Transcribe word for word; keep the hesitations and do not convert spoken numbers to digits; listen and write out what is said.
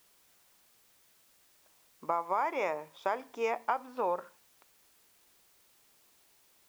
бавария шальке обзор